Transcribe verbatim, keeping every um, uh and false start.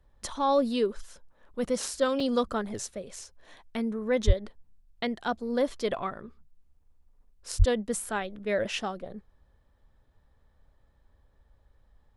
tall youth with a stony look on his face and rigid and uplifted arm, stood beside Vereshchagin.